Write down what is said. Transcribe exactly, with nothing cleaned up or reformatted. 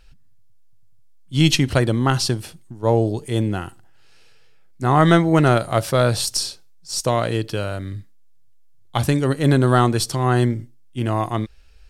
YouTube played a massive role in that. Now, I remember when I, I first started, um, I think in and around this time, you know, I'm